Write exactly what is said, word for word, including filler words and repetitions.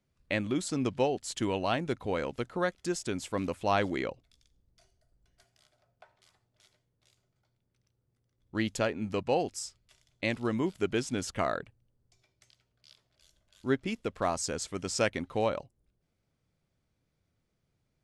and loosen the bolts to align the coil the correct distance from the flywheel. Retighten the bolts and remove the business card. Repeat the process for the second coil.